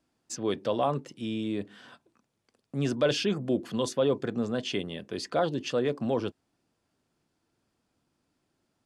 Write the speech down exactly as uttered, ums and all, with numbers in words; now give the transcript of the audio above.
свой талант и не с больших букв, но свое предназначение. То есть каждый человек может